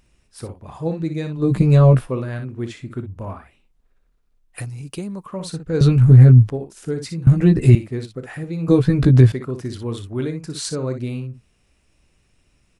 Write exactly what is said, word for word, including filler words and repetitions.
So Pahom began looking out for land which he could buy. And he came across a peasant who had bought thirteen hundred acres, but having got into difficulties was willing to sell again.